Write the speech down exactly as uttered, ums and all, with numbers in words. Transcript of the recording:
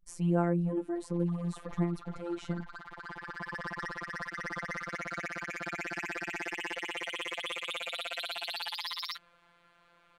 C R universally used for transportation.